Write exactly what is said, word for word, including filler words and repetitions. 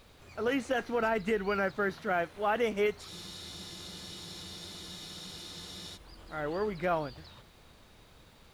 At least that's what I did when I first drive. Why did hit? All right, where are we going?